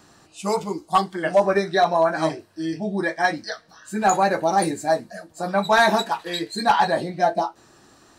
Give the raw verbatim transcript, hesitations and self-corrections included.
Shopping complex. Kuma bari in gaya ma wani abu. Bugu da ƙari. Suna ba da farahin sari. Sannan bayan haka suna adahin gata.